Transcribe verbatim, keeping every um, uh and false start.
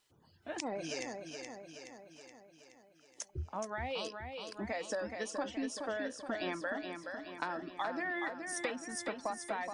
All right, yeah, all right, yeah, all right, yeah, all right, yeah. All right. All right. Okay, so okay, this so question is for, for Amber. Amber. Um, are there, are there spaces for plus size